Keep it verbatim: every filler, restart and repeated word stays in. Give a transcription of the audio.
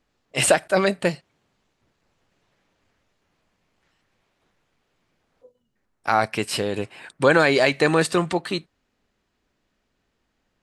Exactamente. Ah, qué chévere. Bueno, ahí, ahí te muestro un poquito.